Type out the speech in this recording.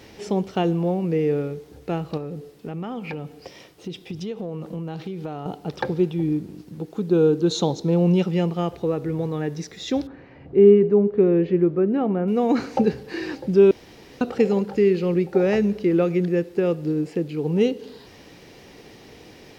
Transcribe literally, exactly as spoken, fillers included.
centralement, mais euh, par euh, la marge, si je puis dire, on, on arrive à, à trouver du, beaucoup de, de sens. Mais on y reviendra probablement dans la discussion. Et donc, euh, j'ai le bonheur maintenant de, de présenter Jean-Louis Cohen, qui est l'organisateur de cette journée.